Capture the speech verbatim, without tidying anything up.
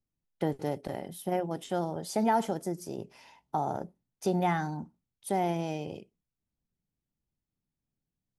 对对对，所以我就先要求自己，呃，尽量最